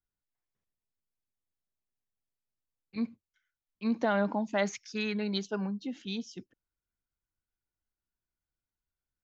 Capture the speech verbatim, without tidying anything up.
En então, eu confesso que no início foi muito difícil.